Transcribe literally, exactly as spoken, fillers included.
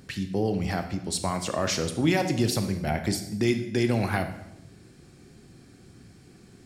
people and we have people sponsor our shows, but we have to give something back because they, they don't have